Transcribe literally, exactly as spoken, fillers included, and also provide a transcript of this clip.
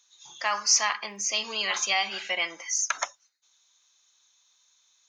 causa en seis universidades diferentes.